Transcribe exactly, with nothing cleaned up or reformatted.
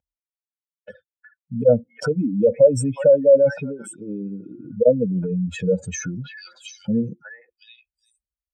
Ya tabii yapay zeka ile alakalı e, ben de böyle endişeler taşıyorum. Hani